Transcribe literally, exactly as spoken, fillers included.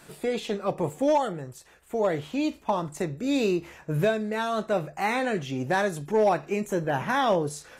efficient a performance for a heat pump to be the amount of energy that is brought into the house